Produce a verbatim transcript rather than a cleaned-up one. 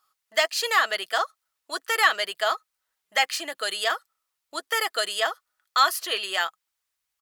దక్షిణ అమెరికా, ఉత్తర అమెరికా, దక్షిణ కొరియా, ఉత్తర Korea, Australia.